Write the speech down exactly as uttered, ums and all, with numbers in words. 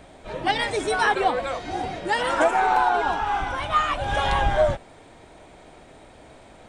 La grande Mario. La grande Mario.